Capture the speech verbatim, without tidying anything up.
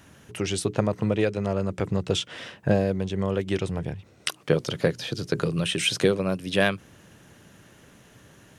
Cóż, jest to temat numer jeden, ale na pewno też e, będziemy o Legii rozmawiali. Piotrek, jak to się do tego odnosi? Wszystkiego, bo nawet widziałem